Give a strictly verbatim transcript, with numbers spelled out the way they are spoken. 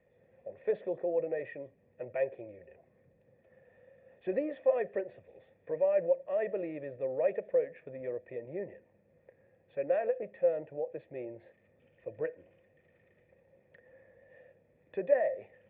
on fiscal coordination and banking union. So these five principles provide what I believe is the right approach for the European Union. So now let me turn to what this means for Britain. Today,